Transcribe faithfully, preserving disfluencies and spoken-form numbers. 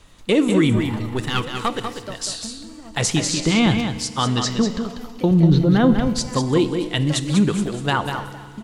Every man without covetousness, as he stands on this hilltop, owns the mountains, the lake, and this beautiful valley.